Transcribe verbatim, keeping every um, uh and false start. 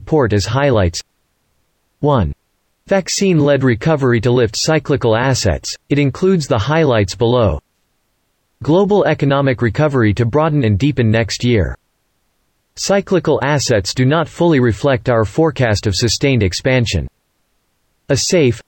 report as highlights. one. Vaccine-led recovery to lift cyclical assets, it includes the highlights below. Global economic recovery to broaden and deepen next year. Cyclical assets do not fully reflect our forecast of sustained expansion. A safe,